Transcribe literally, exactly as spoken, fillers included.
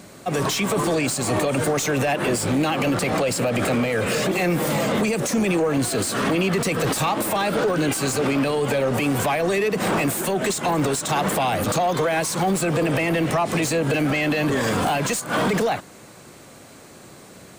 The chief of police is the code enforcer. That is not going to take place if I become mayor. And we have too many ordinances. We need to take the top five ordinances that we know that are being violated and focus on those top five. Tall grass, homes that have been abandoned, properties that have been abandoned, uh, just neglect.